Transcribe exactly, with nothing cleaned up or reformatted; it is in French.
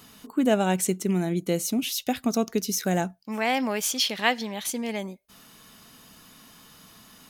Beaucoup d'avoir accepté mon invitation. Je suis super contente que tu sois là. Ouais, moi aussi, je suis ravie. Merci Mélanie.